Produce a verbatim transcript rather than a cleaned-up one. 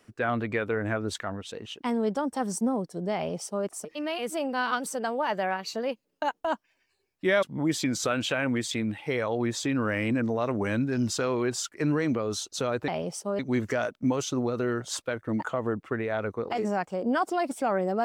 down together and have this conversation. And we don't have snow today, so it's amazing uh, Amsterdam weather, actually. Yeah, we've seen sunshine, we've seen hail, we've seen rain and a lot of wind, and so it's in rainbows. So I think okay, so we've got most of the weather spectrum covered pretty adequately. Exactly. Not like Florida, but